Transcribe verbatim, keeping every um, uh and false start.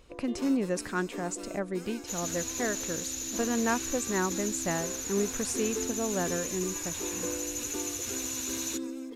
continue this contrast to every detail of their characters, but enough has now been said, and we proceed to the letter in question.